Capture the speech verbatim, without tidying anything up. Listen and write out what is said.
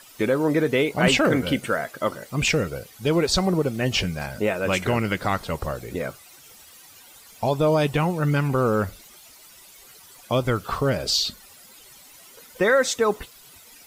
Did everyone get a date? I'm I sure couldn't keep track. Okay. I'm sure of it. They would. Someone would have mentioned that. Yeah, that's Like true. Going to the cocktail party. Yeah. Although I don't remember other Chris. There are still...